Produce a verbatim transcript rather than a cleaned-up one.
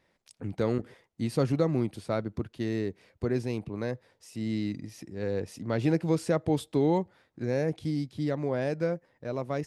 Então, isso ajuda muito, sabe? Porque, por exemplo, né? Se, se- eh, se- imagina que você apostou, né, que, que a moeda ela vai